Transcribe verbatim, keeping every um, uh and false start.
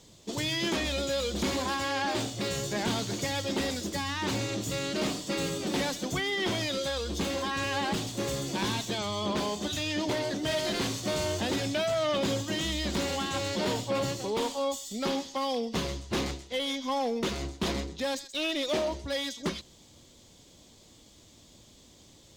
We made a little too high. There's a cabin in the sky. Just we went a little too high. I don't believe we can make it. And you know the reason why. Oh, oh, oh, oh. No phone, a home, just any old place we